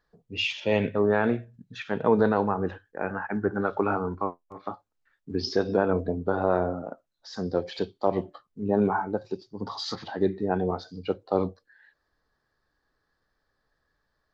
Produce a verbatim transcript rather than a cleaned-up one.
مش فان قوي يعني مش فان قوي ان انا اقوم اعملها، يعني انا احب ان انا اكلها من بره، بالذات بقى لو جنبها سندوتشات الطرب، اللي هي المحلات اللي بتبقى متخصصة في الحاجات دي، يعني مع سندوتشات طرب.